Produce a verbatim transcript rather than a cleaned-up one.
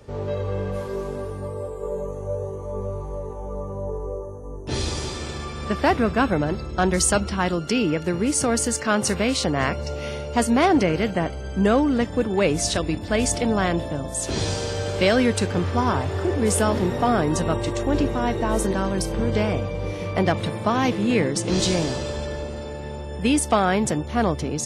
The federal government, under Subtitle D of the Resources Conservation Act, has mandated that no liquid waste shall be placed in landfills. Failure to comply could result in fines of up to twenty-five thousand dollars per day and up to five years in jail. These fines and penalties